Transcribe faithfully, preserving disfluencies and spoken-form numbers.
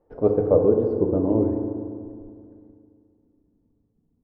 O que você falou? Desculpa, eu não ouvi.